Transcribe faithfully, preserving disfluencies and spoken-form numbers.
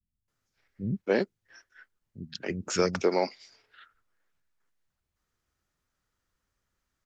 Oui, exactement.